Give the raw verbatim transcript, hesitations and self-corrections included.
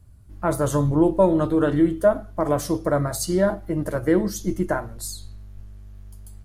Es desenvolupa una dura lluita per la supremacia entre déus i titans.